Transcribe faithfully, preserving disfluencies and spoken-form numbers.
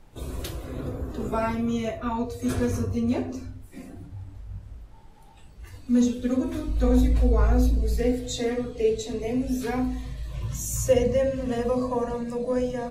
Това ми е аутфита за денят. Между другото, този коланс го взех вчера от Ейч енд Ем за седем лева, хора, много е яко.